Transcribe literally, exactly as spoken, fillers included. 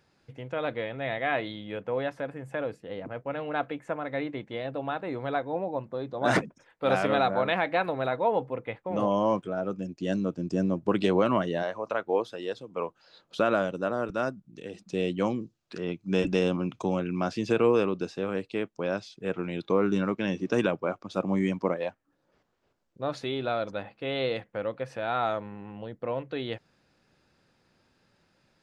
distinto a la que venden acá. Y yo te voy a ser sincero, si ellas me ponen una pizza margarita y tiene tomate, yo me la como con todo y tomate. Pero si Claro, me la claro. pones acá, no me la como porque es como, No, claro, te entiendo, te entiendo, porque bueno, allá es otra cosa y eso, pero, o sea, la verdad, la verdad, este, John, eh, de- de- con el más sincero de los deseos es que puedas eh, reunir todo el dinero que necesitas y la puedas pasar muy bien por allá. no, sí, la verdad es que espero que sea muy pronto y